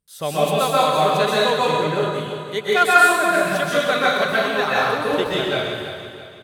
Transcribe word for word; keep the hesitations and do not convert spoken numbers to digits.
ସମସ୍ତ କର୍ମଚାରୀଙ୍କ ଭିଡଟି ଏକା ସମୟରେ କାର୍ଯ୍ୟ କରିବା କଥାଟି ଆଦୌ ଠିକ୍ ଲାଗିଲାନି।